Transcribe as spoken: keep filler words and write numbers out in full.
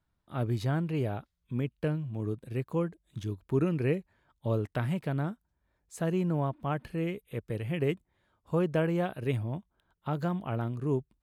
ᱚᱵᱷᱤᱡᱟᱱ ᱨᱮᱭᱟᱜ ᱢᱤᱫᱴᱟᱝ ᱢᱩᱲᱩᱫ ᱨᱮᱠᱚᱨᱰ ᱡᱩᱜᱚᱯᱩᱨᱟᱱ ᱨᱮ ᱚᱞ ᱛᱟᱦᱮᱸ ᱠᱟᱱᱟ ᱾ ᱥᱟᱹᱨᱤ, ᱱᱚᱣᱟ ᱯᱟᱴᱷ ᱨᱮ ᱮᱯᱮᱨᱦᱮᱰᱮᱡ ᱦᱳᱭ ᱫᱟᱲᱮᱭᱟᱜ ᱨᱮᱦᱚᱸ ᱟᱜᱟᱢ ᱟᱲᱟᱝ ᱨᱩᱯ